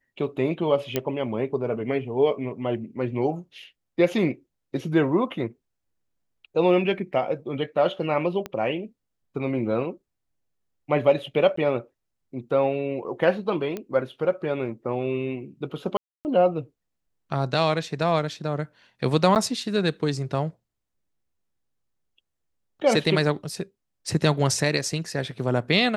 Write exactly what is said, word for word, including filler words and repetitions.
que eu tenho, que eu assistia com a minha mãe quando eu era bem mais, jo mais, mais novo. E assim, esse The Rookie, eu não lembro onde é que tá, onde é que tá, acho que é na Amazon Prime, se eu não me engano, mas vale super a pena. Então, o Castle também vale super a pena. Então, depois você pode dar uma olhada. Ah, da hora, achei da hora, achei da hora. Eu vou dar uma assistida depois, então. Cara, Você tem mais fica... algum... Você você tem alguma série assim que você acha que vale a pena?